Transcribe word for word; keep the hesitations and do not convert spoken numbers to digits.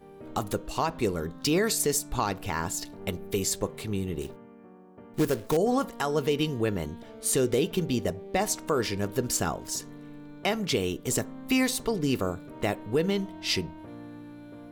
of the popular Dear Sis podcast and Facebook community. With a goal of elevating women so they can be the best version of themselves, M J is a fierce believer that women should